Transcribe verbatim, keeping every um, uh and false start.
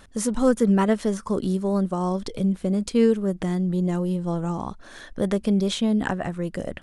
The supposed metaphysical evil involved in finitude would then be no evil at all, but the condition of every good.